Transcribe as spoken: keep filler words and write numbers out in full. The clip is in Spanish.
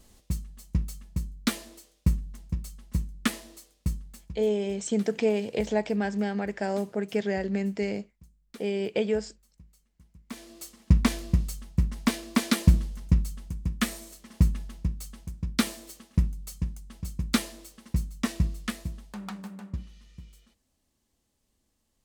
Eh, siento que es la que más me ha marcado porque realmente eh, ellos,